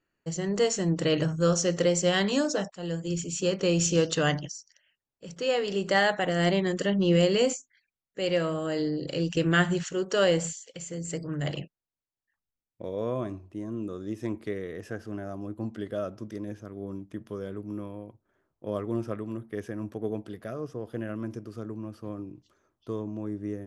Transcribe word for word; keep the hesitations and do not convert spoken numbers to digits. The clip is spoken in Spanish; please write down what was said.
adolescentes entre los doce trece años hasta los diecisiete dieciocho años. Estoy habilitada para dar en otros niveles, pero el, el que más disfruto es, es el secundario. Oh, entiendo. Dicen que esa es una edad muy complicada. ¿Tú tienes algún tipo de alumno o algunos alumnos que sean un poco complicados o generalmente tus alumnos son todos muy bien?